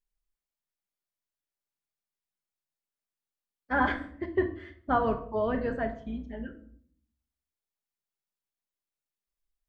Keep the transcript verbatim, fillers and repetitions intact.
Ah, sabor pollo, salchicha, ¿no?